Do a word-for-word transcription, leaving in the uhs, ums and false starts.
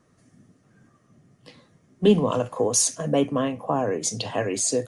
Meanwhile, of course, I made my inquiries into Harry's circumstances.